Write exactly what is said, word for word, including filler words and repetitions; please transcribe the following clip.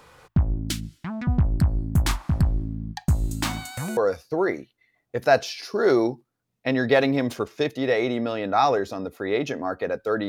Or a three. If that's true, and you're getting him for fifty to eighty million dollars on the free agent market at thirty